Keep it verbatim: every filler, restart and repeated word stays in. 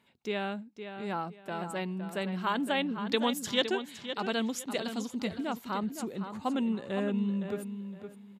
der, der ja, da seinen, ja, seinen Hahn sein Hahn demonstrierte. demonstrierte. Aber dann mussten sie alle versuchen, der Hühnerfarm zu entkommen, ähm, be- be-